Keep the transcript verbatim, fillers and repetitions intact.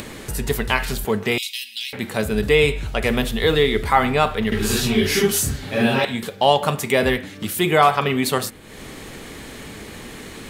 to different actions for day and night, because in the day, like I mentioned earlier, you're powering up and you're positioning your troops, and at night you all come together, you figure out how many resources